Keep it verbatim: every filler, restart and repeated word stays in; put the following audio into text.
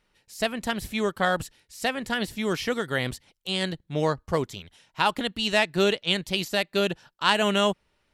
Seven times fewer carbs, seven times fewer sugar grams, and more protein. How can it be that good and taste that good? I don't know.